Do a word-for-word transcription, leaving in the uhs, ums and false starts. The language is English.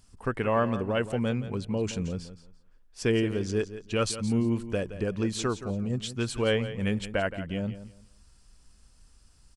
The crooked arm of the rifleman was motionless, save as it just moved that deadly circle an inch this way, an inch back again.